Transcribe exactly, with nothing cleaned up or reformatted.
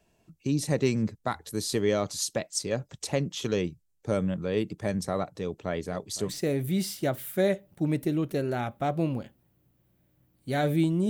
He's heading back to the Serie A to Spezia, potentially permanently. Depends how that deal plays out. We still... Service y a fait pour mettre l'hôtel là, pas pour moi. Y a venu